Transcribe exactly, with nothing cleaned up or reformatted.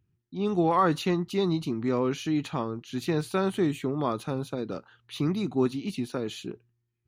英国二千坚尼锦标是一场只限三岁雄马参赛的平地国际一级赛事。